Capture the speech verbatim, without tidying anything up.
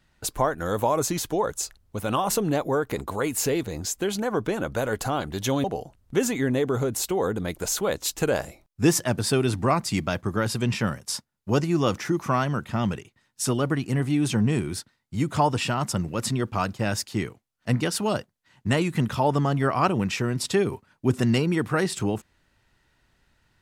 As partner of Odyssey Sports. With an awesome network and great savings, there's never been a better time to join mobile. Visit your neighborhood store to make the switch today. This episode is brought to you by Progressive Insurance. Whether you love true crime or comedy, celebrity interviews or news, you call the shots on what's in your podcast queue. And guess what? Now you can call them on your auto insurance too with the Name Your Price tool.